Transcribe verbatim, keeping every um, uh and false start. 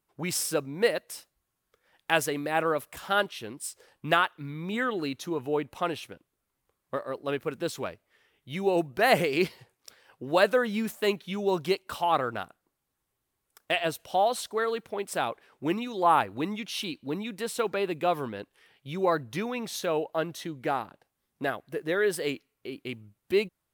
We submit as a matter of conscience, not merely to avoid punishment. Or, or let me put it this way. You obey whether you think you will get caught or not. As Paul squarely points out, when you lie, when you cheat, when you disobey the government, you are doing so unto God. Now, th- there is a, a, a big